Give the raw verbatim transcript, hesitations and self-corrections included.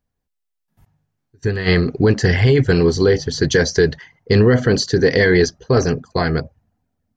The name Winter Haven was later suggested in reference to the area's pleasant climate.